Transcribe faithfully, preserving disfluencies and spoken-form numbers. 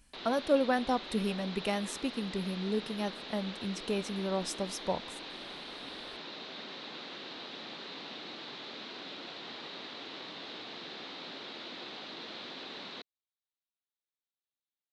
Anatoly went up to him and began speaking to him, looking at and indicating the Rostov's box.